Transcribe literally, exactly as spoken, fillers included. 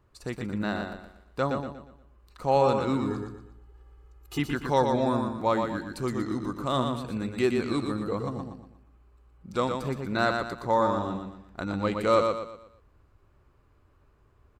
It's taking a nap. Don't. Call an Uber. Keep your car warm while you're, until your Uber comes, and then get in the Uber and go home. Don't take the nap with the car on, and then wake up